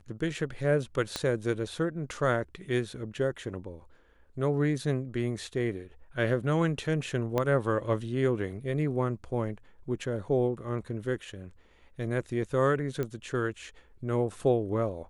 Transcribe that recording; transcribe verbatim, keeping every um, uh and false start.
The bishop has but said that a certain tract is objectionable, no reason being stated. I have no intention whatever of yielding any one point which I hold on conviction, and that the authorities of the Church know full well.